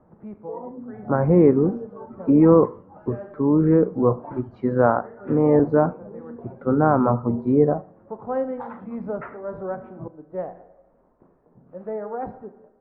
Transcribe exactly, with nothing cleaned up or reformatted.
Maheru iyo utuje ugakurikiza neza utunama nkugira, proclaiming Jesus the resurrection from the dead, and they arrested him.